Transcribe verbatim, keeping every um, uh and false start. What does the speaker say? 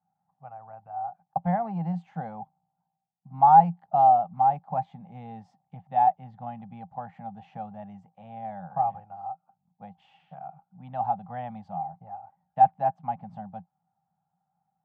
when I read that. Apparently it is true. My uh my question is if that is going to be a portion of the show that is aired. Probably not. Which yeah. we know how the Grammys are. Yeah. That that's my concern. But